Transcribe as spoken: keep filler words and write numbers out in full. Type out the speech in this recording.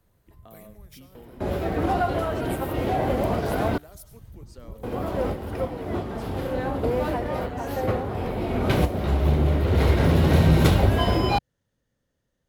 um, people. So.